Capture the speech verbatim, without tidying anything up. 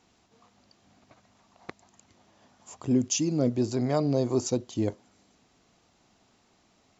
включи на безымянной высоте